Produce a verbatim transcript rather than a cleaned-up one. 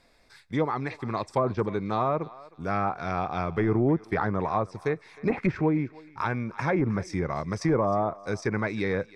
اليوم عم نحكي من أطفال جبل النار لبيروت في عين العاصفة، نحكي شوي عن هاي المسيرة، مسيرة سينمائية